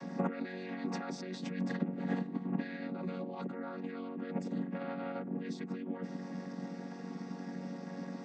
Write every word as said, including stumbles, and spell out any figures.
Into State Street, and I'm gonna walk around here a little bit, uh, basically work.